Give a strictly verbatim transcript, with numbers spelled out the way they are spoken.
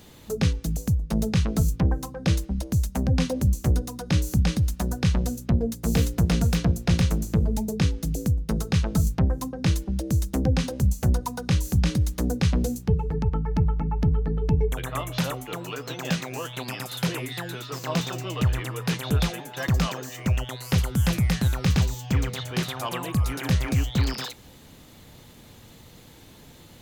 Colony,